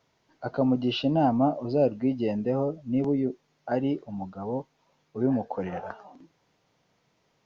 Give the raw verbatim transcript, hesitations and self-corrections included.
akamugisha inama uzarwigendeho niba uyu ari umugabo ubimukorera